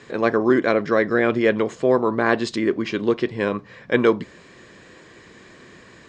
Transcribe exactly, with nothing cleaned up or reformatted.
and like a root out of dry ground. He had no form or majesty that we should look at him, and no